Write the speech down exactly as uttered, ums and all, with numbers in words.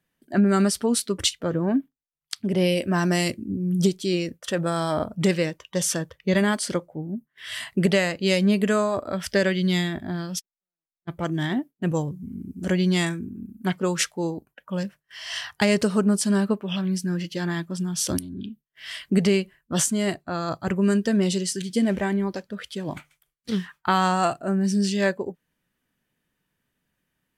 A my máme spoustu případů, kdy máme děti třeba devět, deset, jedenáct roků, kde je někdo v té rodině napadne, nebo v rodině na kroužku, kdekoliv, a je to hodnoceno jako pohlavní zneužití a ne jako znásilnění. Kdy vlastně uh, argumentem je, že když to dítě nebránilo, tak to chtělo. Mm. A myslím si, že jako